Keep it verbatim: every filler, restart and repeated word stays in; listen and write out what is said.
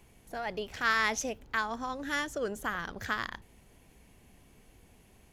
สวัสดีค่ะเช็คเอาท์ห้องห้าศูนย์สามค่ะ